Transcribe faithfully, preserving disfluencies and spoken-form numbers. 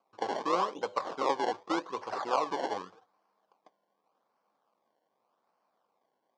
Situació de personal directiu professional docent.